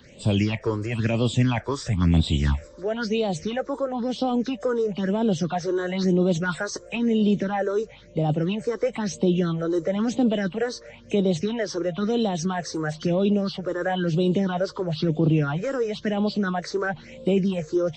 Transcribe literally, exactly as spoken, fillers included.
Salía con diez grados en la costa y Mamoncillo. Buenos días. Cielo poco nuboso, aunque con intervalos ocasionales de nubes bajas en el litoral hoy de la provincia de Castellón, donde tenemos temperaturas que descienden, sobre todo en las máximas, que hoy no superarán los veinte grados como se ocurrió ayer. Hoy esperamos una máxima de dieciocho.